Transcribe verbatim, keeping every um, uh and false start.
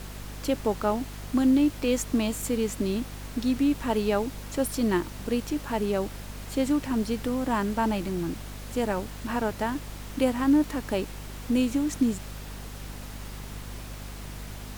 चेपकआव मोननै test match सिरिजनि गिबि फारिआव सचिनआ ब्रैथि फारिआव सेजौ थामजिद' रान बानायदोंमोन, जेराव भारतआ देरहानो थाखाय नैजौ स्निजि